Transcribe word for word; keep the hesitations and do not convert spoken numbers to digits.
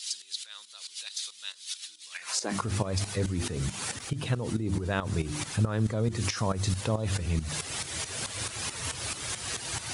has bound up with that of a man for whom I have sacrificed everything. He cannot live without me, and I am going to try to die for him.